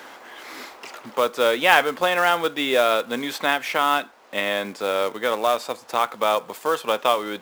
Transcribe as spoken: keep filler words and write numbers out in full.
But uh, yeah, I've been playing around with the uh, the new snapshot, and uh, we got a lot of stuff to talk about. But first, what I thought we would